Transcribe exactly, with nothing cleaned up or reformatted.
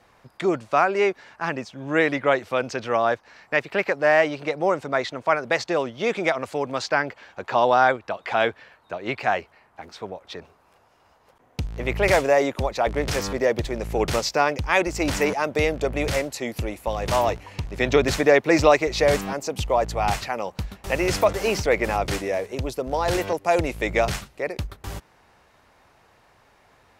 good value, and it's really great fun to drive. Now, if you click up there, you can get more information and find out the best deal you can get on a Ford Mustang at carwow dot co dot U K. Thanks for watching. If you click over there, you can watch our group test video between the Ford Mustang, Audi T T and B M W M two thirty-five i. If you enjoyed this video, please like it, share it and subscribe to our channel. Now, did you spot the Easter egg in our video? It was the My Little Pony figure. Get it?